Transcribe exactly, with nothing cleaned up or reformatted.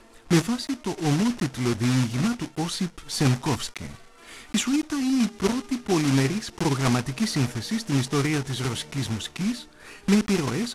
με βάση το ομότιτλο διήγημα του Όσιπ Σενκόφσκι. Η σουίτα είναι η πρώτη πολυμερής προγραμματική σύνθεση στην ιστορία της ρωσικής μουσικής, με επιρροές